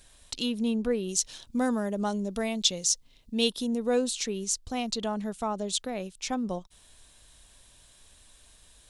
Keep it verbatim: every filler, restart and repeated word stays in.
The evening breeze murmured among the branches, making the rose trees planted on her father's grave tremble.